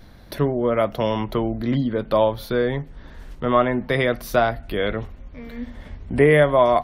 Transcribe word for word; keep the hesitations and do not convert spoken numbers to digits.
tror att hon tog livet av sig. Men man är inte helt säker. Mm. Det var